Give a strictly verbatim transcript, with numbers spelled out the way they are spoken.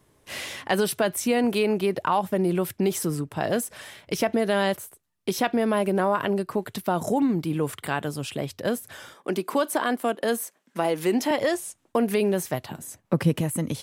Also spazieren gehen geht auch, wenn die Luft nicht so super ist. Ich habe mir damals, ich habe mir mal genauer angeguckt, warum die Luft gerade so schlecht ist. Und die kurze Antwort ist, weil Winter ist und wegen des Wetters. Okay, Kerstin, ich